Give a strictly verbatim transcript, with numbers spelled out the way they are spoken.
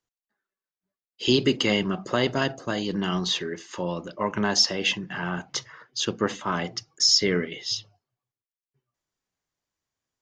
He became a play-by-play announcer for the organization at Superfight Series.